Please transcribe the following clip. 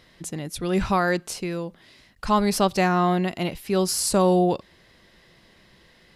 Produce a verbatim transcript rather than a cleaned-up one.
And it's really hard to calm yourself down, and it feels so